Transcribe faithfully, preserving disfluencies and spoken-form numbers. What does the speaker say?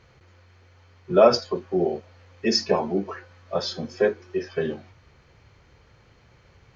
L'astre pour escarboucle a son faîte effrayant.